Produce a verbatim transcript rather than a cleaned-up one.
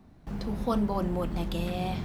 ทุกคนบ่นหมดแหละแก